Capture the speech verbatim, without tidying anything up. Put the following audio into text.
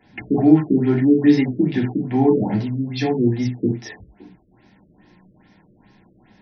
Tourouvre évoluait deux équipes de football en division de district.